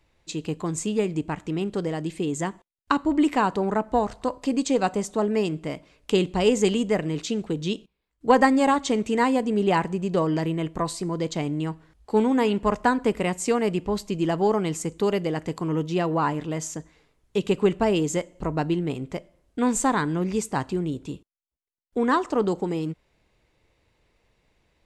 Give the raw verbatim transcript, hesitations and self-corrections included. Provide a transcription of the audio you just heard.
che consiglia il Dipartimento della Difesa, ha pubblicato un rapporto che diceva testualmente che il paese leader nel cinque G guadagnerà centinaia di miliardi di dollari nel prossimo decennio, con una importante creazione di posti di lavoro nel settore della tecnologia wireless, e che quel paese, probabilmente, non saranno gli Stati Uniti. Un altro documento